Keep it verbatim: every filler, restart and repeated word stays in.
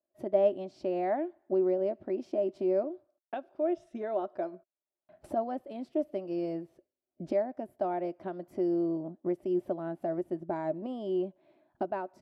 today and share. We really appreciate you. Of course, you're welcome. So what's interesting is Jerrica started coming to receive salon services by me about